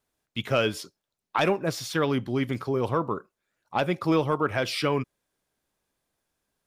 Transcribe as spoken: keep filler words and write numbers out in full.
because I don't necessarily believe in Khalil Herbert. I think Khalil Herbert has shown